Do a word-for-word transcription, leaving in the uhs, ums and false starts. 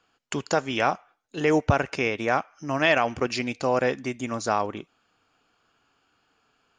Tuttavia, l'Euparkeria non era un progenitore dei dinosauri.